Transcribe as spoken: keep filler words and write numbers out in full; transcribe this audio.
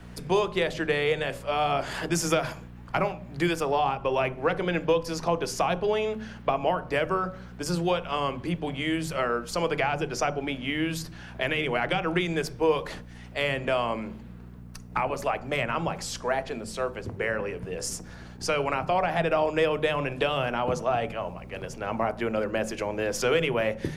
This book yesterday, and if uh, this is a, I don't do this a lot, but like recommended books. This is called Discipling by Mark Dever. This is what um, people use, or some of the guys that disciple me used. And anyway, I got to reading this book, and um, I was like, man, I'm like scratching the surface barely of this. So when I thought I had it all nailed down and done, I was like, oh my goodness, now I'm going to have to do another message on this. So anyway,